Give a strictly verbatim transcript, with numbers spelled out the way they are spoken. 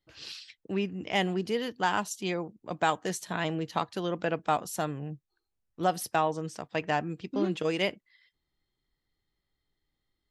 We and we did it last year about this time. We talked a little bit about some love spells and stuff like that, and people mm-hmm. enjoyed it.